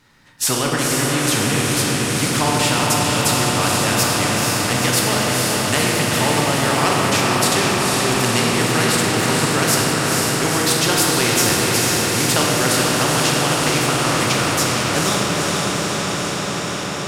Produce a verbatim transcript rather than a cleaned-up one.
Celebrity interviews or news, you call the shots on what's in your podcast queue. And guess what? Now you can call them on your audio shots too, with the name your price tool from Progressive. It works just the way it sounds. You tell Progressive how much you want to pay for audio shots, and they'll